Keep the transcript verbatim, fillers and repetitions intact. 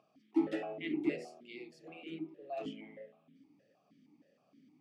and this gives me pleasure.